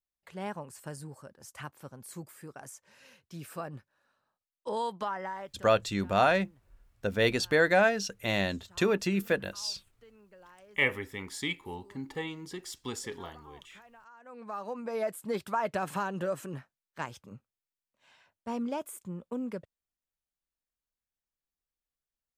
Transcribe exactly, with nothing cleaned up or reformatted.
Klärungsversuche des tapferen Zugführers, die von Oberleitung... It's brought to you by the Vegas Bear Guys and two A T Fitness. Everything sequel contains explicit language. Keine Ahnung, warum wir jetzt nicht weiterfahren dürfen. Reichten. Beim letzten unge...